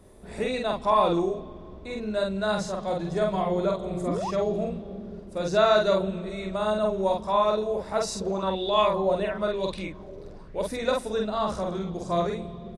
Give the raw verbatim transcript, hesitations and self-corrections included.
حين قالوا إن الناس قد جمعوا لكم فاخشوهم فزادهم إيمانا وقالوا حسبنا الله ونعم الوكيل. وفي لفظ آخر للبخاري